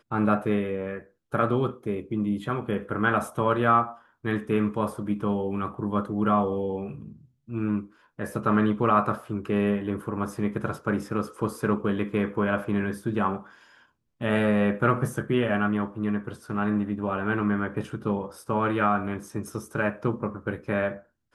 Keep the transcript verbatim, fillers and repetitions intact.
andate tradotte, quindi diciamo che per me la storia nel tempo ha subito una curvatura o mm, è stata manipolata affinché le informazioni che trasparissero fossero quelle che poi alla fine noi studiamo. Eh, però questa qui è una mia opinione personale individuale. A me non mi è mai piaciuto storia nel senso stretto, proprio perché